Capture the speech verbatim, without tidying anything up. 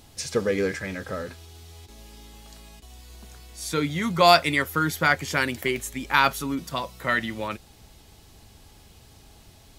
It's just a regular trainer card. So you got in your first pack of Shining Fates the absolute top card you wanted.